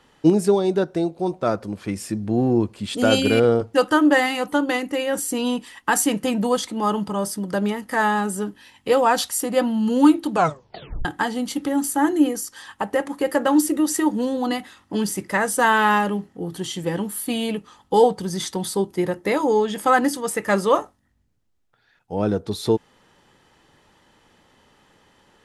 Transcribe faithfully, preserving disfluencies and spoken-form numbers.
Eu ainda tenho contato no Facebook, E Instagram. eu também, eu também tenho assim, assim, tem duas que moram próximo da minha casa. Eu acho que seria muito bacana a gente pensar nisso, até porque cada um seguiu o seu rumo, né? Uns se casaram, outros tiveram filho, outros estão solteiros até hoje. Falar nisso, você casou? Olha, tô